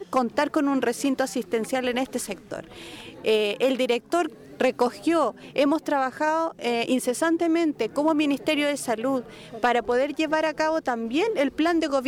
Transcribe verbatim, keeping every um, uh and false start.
contar con un recinto asistencial en este sector. Eh, el director recogió, hemos trabajado eh, incesantemente como Ministerio de Salud para poder llevar a cabo también el plan de gobierno